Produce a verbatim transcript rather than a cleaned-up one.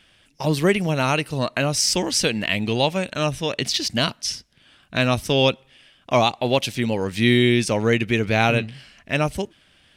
I was reading one article and I saw a certain angle of it and I thought, it's just nuts. And I thought, all right, I'll watch a few more reviews, I'll read a bit about mm. it. And I thought,